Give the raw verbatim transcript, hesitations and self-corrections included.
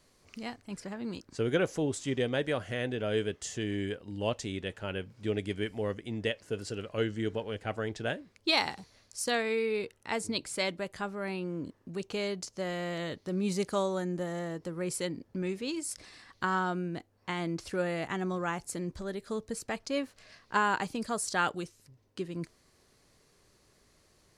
Yeah, thanks for having me. So we've got a full studio. Maybe I'll hand it over to Lottie to kind of, do you want to give a bit more of in-depth of the sort of overview of what we're covering today? Yeah. So as Nick said, we're covering Wicked, the the musical and the, the recent movies, um, and through an animal rights and political perspective. Uh, I think I'll start with giving